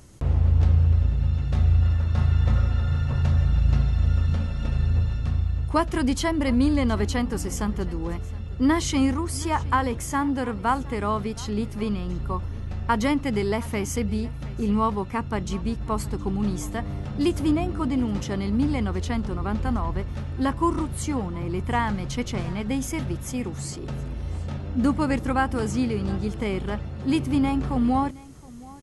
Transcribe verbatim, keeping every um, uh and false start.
quattro dicembre millenovecentosessantadue. Nasce in Russia Aleksandr Walterovich Litvinenko, agente dell'F S B, il nuovo K G B post-comunista. Litvinenko denuncia nel millenovecentonovantanove la corruzione e le trame cecene dei servizi russi. Dopo aver trovato asilo in Inghilterra, Litvinenko muore